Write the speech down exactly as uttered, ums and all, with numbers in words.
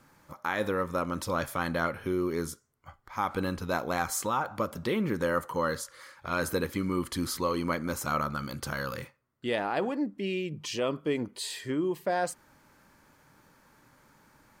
either of them until I find out who is hopping into that last slot. But the danger there, of course, uh, is that if you move too slow, you might miss out on them entirely. Yeah, I wouldn't be jumping too fast.